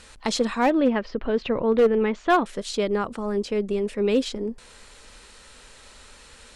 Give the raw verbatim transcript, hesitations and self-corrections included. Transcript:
I should hardly have supposed her older than myself if she had not volunteered the information.